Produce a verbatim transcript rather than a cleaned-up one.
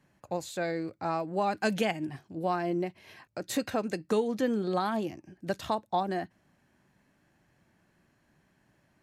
also uh, won, again, won, uh, took home the Golden Lion, the top honor